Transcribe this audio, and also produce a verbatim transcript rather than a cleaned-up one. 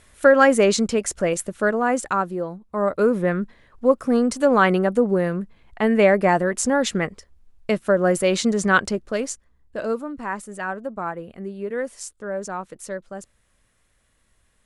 Fertilization takes place. The fertilized ovule, or ovum, will cling to the lining of the womb and there gather its nourishment. If fertilization does not take place, the ovum passes out of the body and the uterus throws off its surplus